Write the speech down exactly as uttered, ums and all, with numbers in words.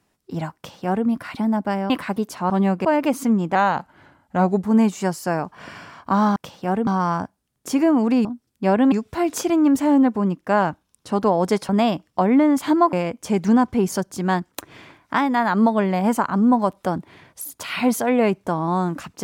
이렇게 여름이 가려나 봐요. 가기 전 저녁에 해야겠습니다. 라고 보내주셨어요. 아, 여름, 아, 지금 우리 여름 육팔칠이 님 사연을 보니까 저도 어제 전에 얼른 사 먹게 제 눈앞에 있었지만 아, 난 안 먹을래 해서 안 먹었던 잘 썰려있던 갑자기